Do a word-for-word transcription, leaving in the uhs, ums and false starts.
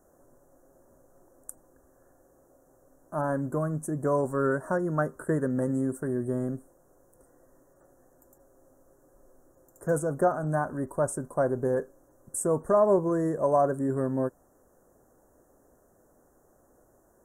I'm going to go over how you might create a menu for your game, because I've gotten that requested quite a bit. So probably a lot of you who are more